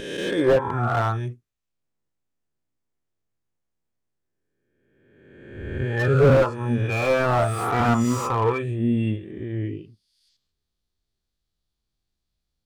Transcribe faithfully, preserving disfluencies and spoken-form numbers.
Pra missa hoje.